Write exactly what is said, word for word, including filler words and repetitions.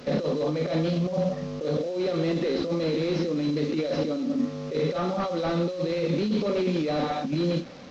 estos dos mecanismos, pues obviamente eso merece una investigación. Estamos hablando de disponibilidad